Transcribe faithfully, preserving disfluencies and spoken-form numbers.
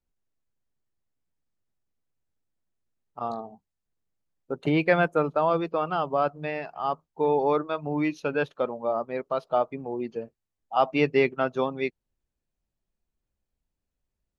हाँ तो ठीक है, मैं चलता हूँ अभी, तो है ना, बाद में आपको और मैं मूवीज सजेस्ट करूंगा, मेरे पास काफी मूवीज है, आप ये देखना जॉन विक।